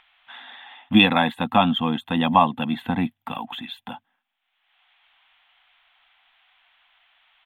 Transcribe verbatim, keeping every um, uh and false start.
vieraista kansoista ja valtavista rikkauksista.